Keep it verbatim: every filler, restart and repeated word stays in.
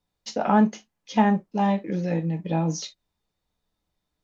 İşte antik kentler üzerine birazcık.